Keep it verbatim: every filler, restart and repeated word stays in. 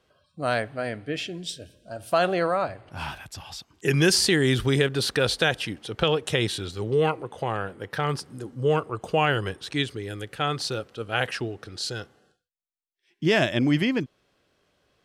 My, my ambitions have finally arrived. Ah, that's awesome. In this series, we have discussed statutes, appellate cases, the warrant requirement, the, con- the warrant requirement, excuse me, and the concept of actual consent. Yeah, and we've even